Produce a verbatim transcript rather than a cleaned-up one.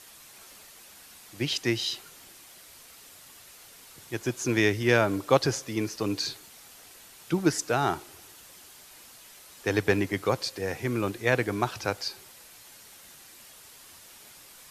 wichtig. Jetzt sitzen wir hier im Gottesdienst und du bist da. Der lebendige Gott, der Himmel und Erde gemacht hat.